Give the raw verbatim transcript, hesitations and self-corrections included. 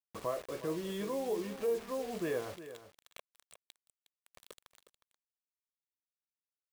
fight like a wee roll, wee red roll there.